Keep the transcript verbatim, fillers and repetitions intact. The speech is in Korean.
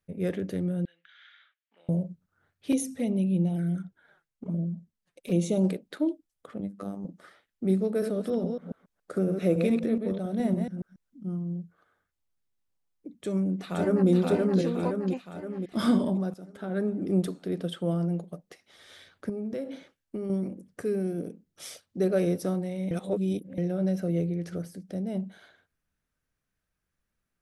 예를 들면은 뭐 히스패닉이나 뭐 아시안 계통? 그러니까 뭐 미국에서도 그 백인들보다는 음, 좀 다른 민족들이 다른 다른 어 맞아 다른 민족들이 더 좋아하는 것 같아. 근데 음, 그 내가 예전에 거기 앨런에서 얘기를 들었을 때는